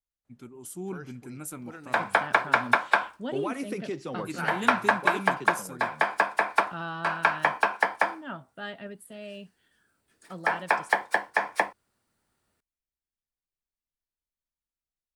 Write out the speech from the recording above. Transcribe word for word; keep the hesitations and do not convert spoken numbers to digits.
انت الاصول بنت الناس المحترمه. Well, why do you think kids don't work? اتعلمت انت ايه من القصه دي؟ Uh, I don't know, but I would say a lot of dis-